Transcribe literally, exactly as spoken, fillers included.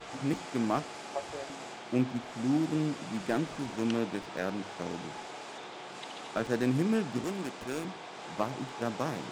nicht gemacht und die Fluren die ganze Summe des Erdenstaubes. Als er den Himmel gründete, war ich dabei.